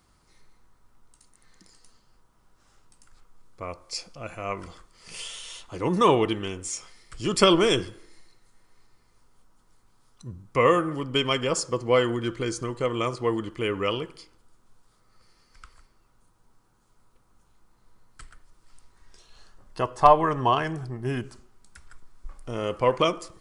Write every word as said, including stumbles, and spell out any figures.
But I have, I don't know what it means. You tell me. Burn would be my guess, but why would you play Snow Covered Lands? Why would you play a Relic? Got Tower and Mine, need uh, Power Plant.